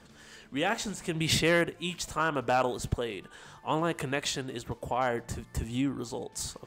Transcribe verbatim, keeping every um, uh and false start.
Reactions can be shared each time a battle is played. Online connection is required to, to view results.